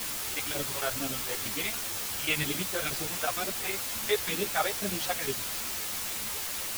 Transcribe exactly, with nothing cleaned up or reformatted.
declaró como Hernando de Piqué, y en el inicio de la segunda parte, Pepe de cabeza en un saque de